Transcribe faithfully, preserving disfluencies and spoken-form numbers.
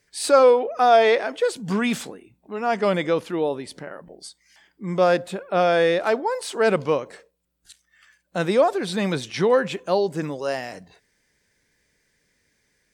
So uh, just briefly, we're not going to go through all these parables, but uh, I once read a book. Uh, the author's name is George Eldon Ladd.